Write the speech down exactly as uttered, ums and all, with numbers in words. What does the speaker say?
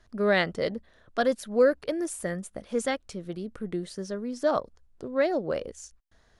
Granted, but it's work in the sense that his activity produces a result, the railways.